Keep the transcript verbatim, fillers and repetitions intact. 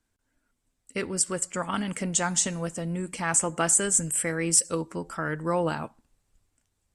It was withdrawn in conjunction with a Newcastle Buses and Ferries Opal Card rollout.